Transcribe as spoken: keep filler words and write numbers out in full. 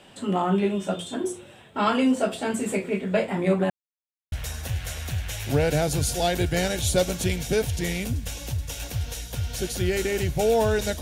non-living substance. Non-living substance is secreted by amyoblast. Red has a slight advantage, seventeen fifteen. sixty-eight eighty-four in the